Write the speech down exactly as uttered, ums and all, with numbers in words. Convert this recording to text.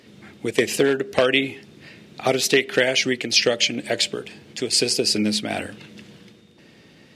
with a third-party, out-of-state crash reconstruction expert to assist us in this matter.